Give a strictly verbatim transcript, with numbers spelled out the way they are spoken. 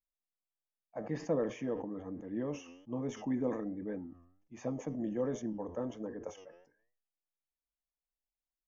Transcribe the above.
Aquesta versió, com les anteriors, no descuida el rendiment, i s'han fet millores importants en aquest aspecte.